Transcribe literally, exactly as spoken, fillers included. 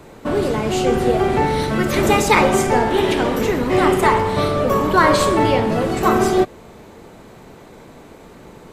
未来世界。为参加下一次的编程智能大赛，有不断训练和创新。